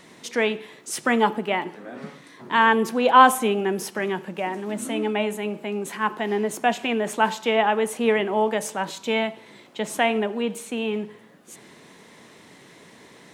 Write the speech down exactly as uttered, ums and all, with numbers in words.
industry spring up again. And we are seeing them spring up again. We're seeing amazing things happen. And especially in this last year, I was here in August last year, just saying that we'd seen